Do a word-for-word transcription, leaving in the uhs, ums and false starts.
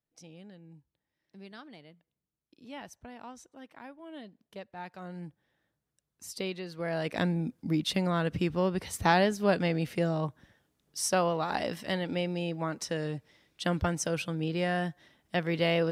teen and, and be nominated. Yes, but I also like I want to get back on stages where like I'm reaching a lot of people, because that is what made me feel so alive, and it made me want to jump on social media every day